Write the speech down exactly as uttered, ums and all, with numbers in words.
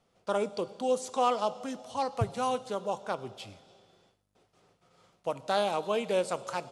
ត្រូវទទួលស្គាល់អំពីផលប្រយោជន៍របស់កម្ពុជាប៉ុន្តែអ្វីដែលសំខាន់